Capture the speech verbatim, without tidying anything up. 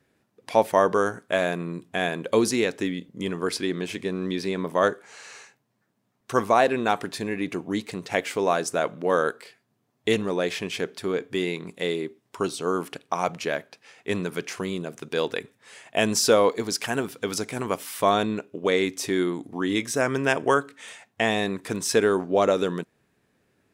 Paul Farber and, and Ozzie at the University of Michigan Museum of Art provided an opportunity to recontextualize that work in relationship to it being a preserved object in the vitrine of the building. And so it was kind of it was a kind of a fun way to re-examine that work and consider what other